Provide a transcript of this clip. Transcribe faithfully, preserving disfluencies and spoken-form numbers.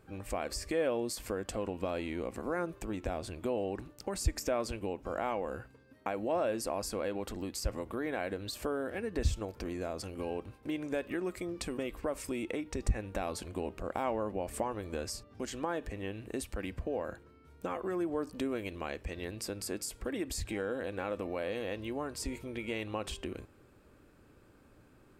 and five scales for a total value of around three thousand gold, or six thousand gold per hour. I was also able to loot several green items for an additional three thousand gold, meaning that you're looking to make roughly eight to ten thousand gold per hour while farming this, which in my opinion is pretty poor. Not really worth doing in my opinion, since it's pretty obscure and out of the way and you aren't seeking to gain much doing.